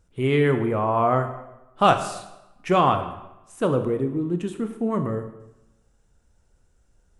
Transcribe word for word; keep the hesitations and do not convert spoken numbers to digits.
Here we are. Huss, John, celebrated religious reformer.